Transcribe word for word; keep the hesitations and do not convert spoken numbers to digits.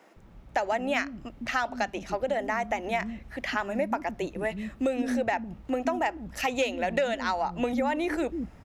แต่ว่าเนี่ยทางปกติเขาก็เดินได้แต่เนี่ยคือทางมันไม่ปกติเว้ยมึงคือแบบมึงต้องแบบเขย่งแล้วเดินเอาอ่ะมึงคิดว่านี่คือ